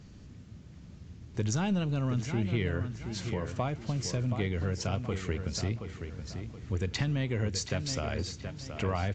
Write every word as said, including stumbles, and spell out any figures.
The design that I'm going to run through here is for a five point seven gigahertz output frequency with a ten megahertz step size derived